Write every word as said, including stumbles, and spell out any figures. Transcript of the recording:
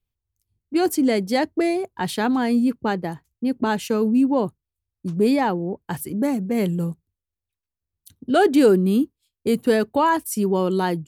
Bí ó tilẹ̀ jẹ́ pé àṣà máa ń yí padà nípa aṣọ wíwọ̀, ìgbéyàwó àti bẹ́ẹ̀ bẹ́ẹ̀ lọ. Lóde òní, ètò ẹ̀kọ́ àti ìwà ọ̀làjú